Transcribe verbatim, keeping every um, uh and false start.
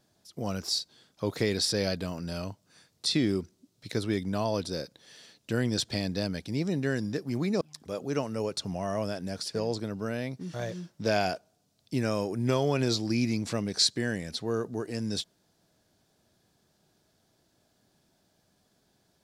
One, it's okay to say I don't know. Two, because we acknowledge that during this pandemic, and even during th- we, we know, but we don't know what tomorrow and that next hill is going to bring. Right. That, you know, no one is leading from experience. We're we're in this